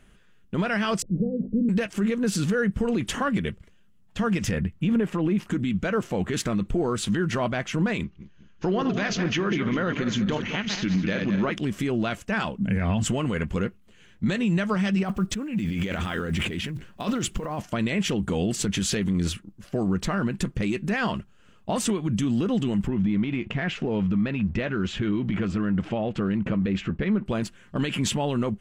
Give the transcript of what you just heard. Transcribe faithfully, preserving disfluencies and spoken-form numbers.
No matter how it's designed, debt forgiveness is very poorly targeted. Targeted, even if relief could be better focused on the poor, severe drawbacks remain. For one, the vast majority of Americans who don't have student debt would rightly feel left out. Yeah. That's one way to put it. Many never had the opportunity to get a higher education. Others put off financial goals, such as saving for retirement, to pay it down. Also, it would do little to improve the immediate cash flow of the many debtors who, because they're in default or income-based repayment plans, are making small or no